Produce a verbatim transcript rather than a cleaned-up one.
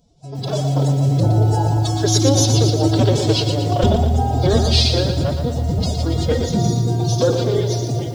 For skills such as woodcutting, fishing, and mining, there is a shared method in three phases: start phase,